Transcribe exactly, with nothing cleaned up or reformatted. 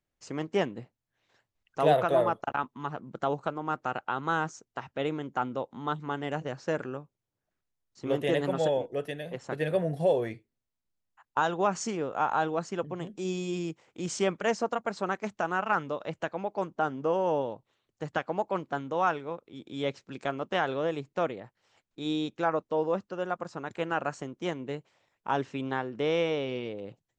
¿Sí me entiendes? Está Claro, buscando claro. matar a más, está buscando matar a más, está experimentando más maneras de hacerlo. ¿Sí me Lo tiene entiendes? No sé. como, lo tiene, lo tiene Exacto. como un hobby. Algo así, o- a- algo así lo pone. Ujú. Y, y siempre es otra persona que está narrando, está como contando, te está como contando algo y, y explicándote algo de la historia. Y claro, todo esto de la persona que narra se entiende al final de,